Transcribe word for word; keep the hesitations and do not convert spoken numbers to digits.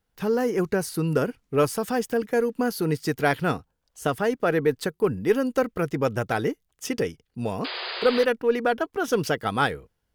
थललाई एउटा सुन्दर र सफा स्थलका रूपमा सुनिश्चित राख्न सफाई पर्यवेक्षकको निरन्तर प्रतिबद्धताले छिटै म र मेरा टोलीबाट प्रशंसा कमायो।